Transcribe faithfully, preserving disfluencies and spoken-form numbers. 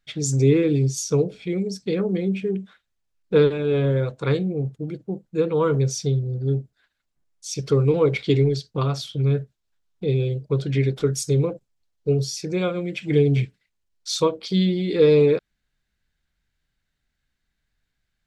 filmes dele são filmes que realmente é, atraem um público enorme, assim. Ele se tornou, adquiriu um espaço, né, é, enquanto diretor de cinema consideravelmente grande. Só que é,